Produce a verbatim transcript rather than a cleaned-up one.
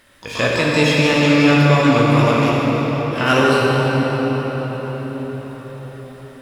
Serkentés hiánya miatt van, vagy valami hálózat?